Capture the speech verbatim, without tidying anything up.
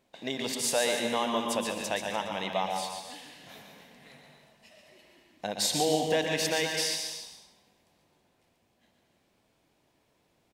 Needless to say, in nine months I didn't take that many baths. Uh, small, deadly snakes.